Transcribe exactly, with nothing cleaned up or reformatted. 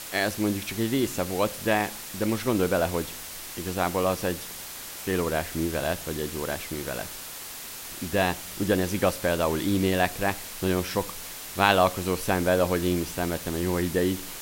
ez mondjuk csak egy része volt, de, de most gondolj bele, hogy igazából az egy félórás művelet, vagy egy órás művelet. De ugyanez igaz például e-mailekre, nagyon sok vállalkozó szenved, ahogy én is szenvedtem egy jó ideig,